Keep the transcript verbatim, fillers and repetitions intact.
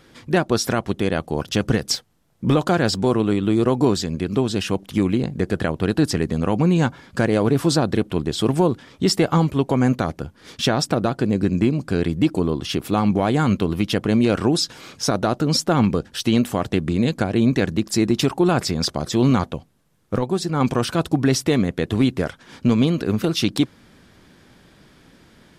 de a păstra puterea cu orice preț. Blocarea zborului lui Rogozin din douăzeci și opt iulie de către autoritățile din România, care i-au refuzat dreptul de survol, este amplu comentată. Și asta dacă ne gândim că ridicolul și flamboiantul vicepremier rus s-a dat în stambă, știind foarte bine că are interdicție de circulație în spațiul NATO. Rogozin a împroșcat cu blesteme pe Twitter, numind în fel și chip